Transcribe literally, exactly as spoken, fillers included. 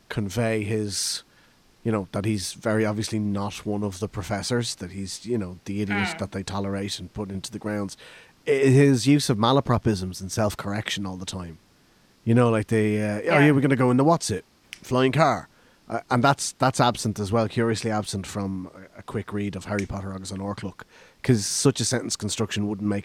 convey his, you know, that he's very obviously not one of the professors, that he's, you know, the idiot mm. that they tolerate and put into the grounds. His use of malapropisms and self-correction all the time. You know, like the, uh, yeah. oh yeah, we're going to go in the what's it? Flying car. Uh, and that's that's absent as well, curiously absent from a quick read of Harry Potter Agus an Orclook, because such a sentence construction wouldn't make